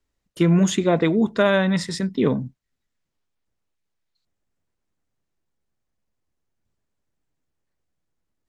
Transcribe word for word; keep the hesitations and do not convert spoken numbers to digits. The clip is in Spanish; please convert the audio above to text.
¿Qué música te gusta en ese sentido?